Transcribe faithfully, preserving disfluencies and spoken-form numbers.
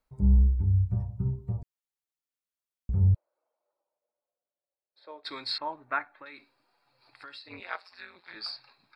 So to install the back plate, first thing you have to do is